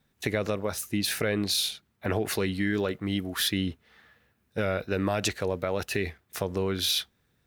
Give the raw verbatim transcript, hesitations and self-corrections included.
together with these friends, and hopefully you, like me, will see uh, the magical ability for those